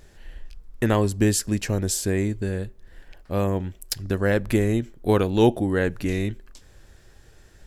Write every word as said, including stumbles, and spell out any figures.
And I was basically trying to say that um, the rap game, or the local rap game,